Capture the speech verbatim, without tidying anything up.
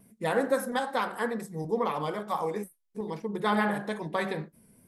يعني انت سمعت عن انمي اسمه هجوم العمالقه او الاسم المشهور بتاعه يعني اتاك اون تايتن؟